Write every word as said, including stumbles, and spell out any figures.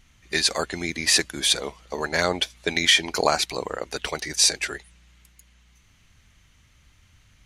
is Archimedes Seguso, a renowned Venetian glassblower of the twentieth century.